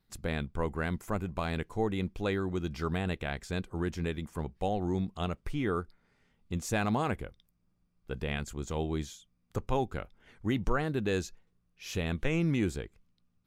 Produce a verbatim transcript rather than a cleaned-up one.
band program fronted by an accordion player with a Germanic accent originating from a ballroom on a pier in Santa Monica. The dance was always the polka, rebranded as champagne music.